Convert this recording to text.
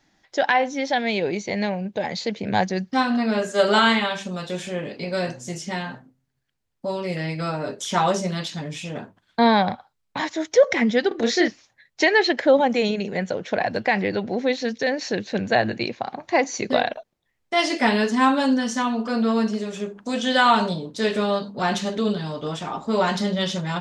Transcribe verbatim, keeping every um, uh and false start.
就 I G 上面有一些那种短视频嘛，就像那个 The Line 啊什么，就是一个几千公里的一个条形的城市。嗯啊，就就感觉都不是，真的是科幻电影里面走出来的，感觉都不会是真实存在的地方，太奇怪对，了。但是感觉他们的项目更多问题就是不知道你最终完成度能有多少，会完成成什么样